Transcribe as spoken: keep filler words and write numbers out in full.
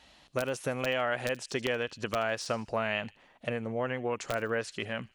Let us then lay our heads together to devise some plan, and in the morning we'll try to rescue him.